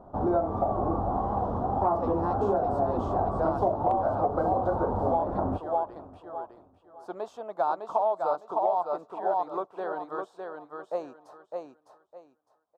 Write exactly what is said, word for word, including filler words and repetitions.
เรื่องของความเป็นเพื่อนจะส่งผลกระทบไปหมดถ้าเกิดคุณไม่ทำ purity. Submission to God calls us to walk in purity. Look there in verse eight.